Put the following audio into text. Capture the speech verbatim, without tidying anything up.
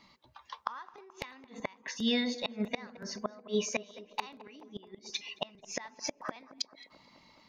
Often sound effects used in films will be saved and reused in subsequent